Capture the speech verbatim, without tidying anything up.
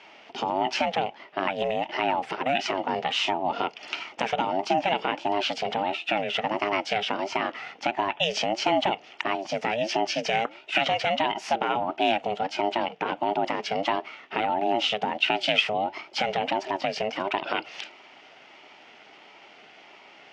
体育、签证啊、移民还有法律相关的事务哈。再说到我们今天的话题呢，是请这位郑律师给大家来介绍一下这个疫情签证啊，以及在疫情期间学生签证、四八五毕业工作签证、打工度假签证，还有临时短缺技术签证政策的最新调整哈。